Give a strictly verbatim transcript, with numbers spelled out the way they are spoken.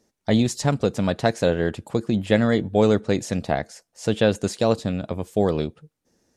I use templates in my text editor to quickly generate boilerplate syntax, such as the skeleton of a for loop.